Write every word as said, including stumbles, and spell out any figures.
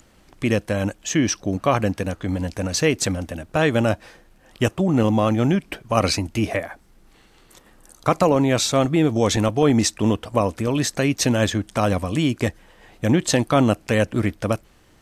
pidetään syyskuun kahdeskymmenesseitsemäs päivänä ja tunnelma on jo nyt varsin tiheä. Kataloniassa on viime vuosina voimistunut valtiollista itsenäisyyttä ajava liike ja nyt sen kannattajat yrittävät